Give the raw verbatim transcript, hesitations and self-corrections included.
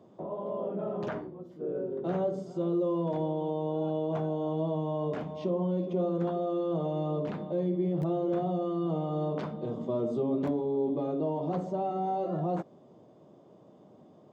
السلام شاه کرم ای بی حرم اغفر ذنوبنا حسن حسن